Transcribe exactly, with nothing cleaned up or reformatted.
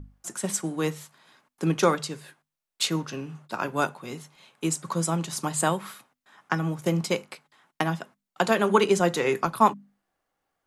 successful with the majority of children that I work with is because I'm just myself and I'm authentic, and I I don't know what it is I do. I can't